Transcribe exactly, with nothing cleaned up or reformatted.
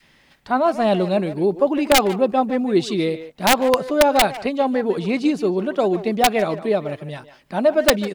ဌာနဆိုင်ရာလုပ်ငန်းတွေကိုပုဂ္ဂလိကကိုလွှဲပြောင်းပေးမှုတွေရှိတယ်ဒါကိုအစိုးရကထိန်းချုပ်ပေးဖို့အရေးကြီးဆိုကိုလွှတ်တော်ကိုတင်ပြခဲ့တာကိုတွေ့ရပါတယ်ခင်ဗျာဒါနဲ့ပတ်သက်ပြီး